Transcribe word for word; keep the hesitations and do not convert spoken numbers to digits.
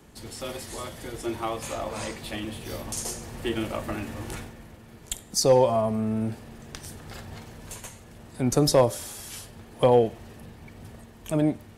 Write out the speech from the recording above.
With service workers, and how's that like changed your feeling about front-end development? So um, in terms of, well, I mean,